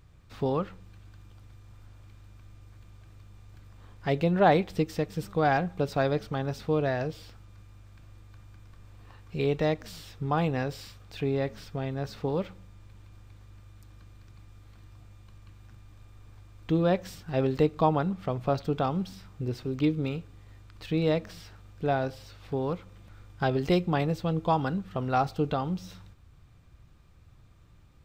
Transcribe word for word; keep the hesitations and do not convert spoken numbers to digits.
four. I can write six x square plus five x minus four as eight x minus three x minus four. two x, I will take common from first two terms. This will give me three x plus four. I will take minus one common from last two terms.